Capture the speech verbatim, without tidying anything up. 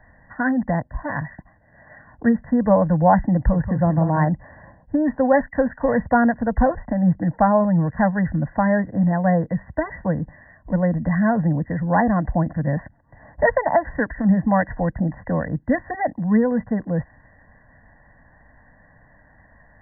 find that cache. Reese Thibault of the Washington Post is on the line. He's the West Coast correspondent for the Post, and he's been following recovery from the fires in L A, especially related to housing, which is right on point for this. Here's an excerpt from his March fourteenth story. Dissonant real estate list